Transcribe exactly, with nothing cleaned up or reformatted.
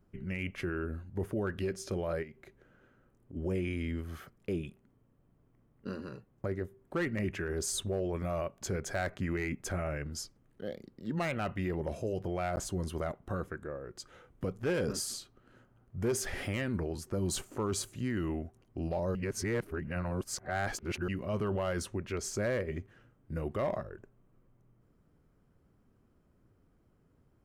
nature before it gets to like wave eight. Mm-hmm. Like if great nature is swollen up to attack you eight times, you might not be able to hold the last ones without perfect guards. But this, mm-hmm. this handles those first few large gets every or fast you otherwise would just say no guard.